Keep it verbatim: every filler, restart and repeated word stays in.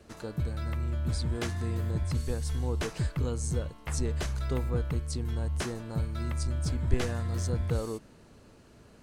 Когда на небе звезды и на тебя смотрят глаза те, кто в этой темноте нам виден тебе, а назад дорог.